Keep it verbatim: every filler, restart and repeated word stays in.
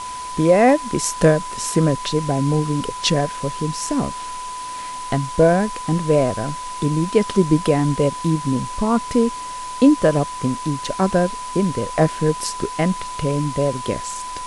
Pierre disturbed the symmetry by moving a chair for himself, and Berg and Vera immediately began their evening party, interrupting each other in their efforts to entertain their guest.